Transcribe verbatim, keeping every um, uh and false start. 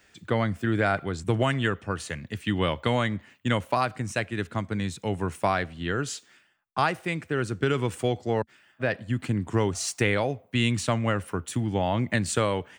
going through that was the one-year person, if you will, going, you know, five consecutive companies over five years. I think there is a bit of a folklore that you can grow stale being somewhere for too long. And so